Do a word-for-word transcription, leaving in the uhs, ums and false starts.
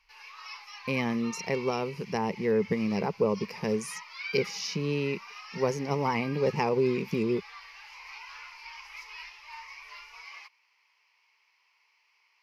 And I love that you're bringing that up, Will, because if she wasn't aligned with how we view